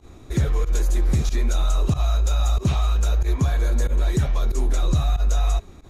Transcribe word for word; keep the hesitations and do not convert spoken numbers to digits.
Верности причина, лада, лада, ты моя верная подруга, лада.